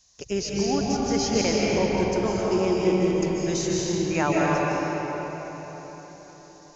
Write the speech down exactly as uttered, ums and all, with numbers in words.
Is goed te sjen op de teruggeande bestuursjouwert.